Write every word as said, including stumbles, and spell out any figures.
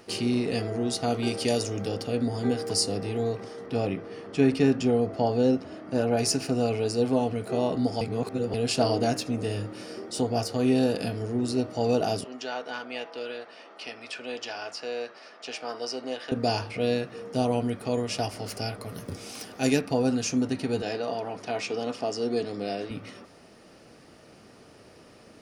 که امروز هم یکی از رویدادهای مهم اقتصادی رو داریم، جایی که جروم پاول رئیس فدرال رزرو آمریکا مقاومت به شهادت میده. صحبت‌های امروز پاول از اون جهت اهمیت داره که میتونه جهت چشم‌انداز نرخ بهره در آمریکا رو شفاف‌تر کنه. اگر پاول نشون بده که به دلیل آرام‌تر شدن فضای بین‌المللی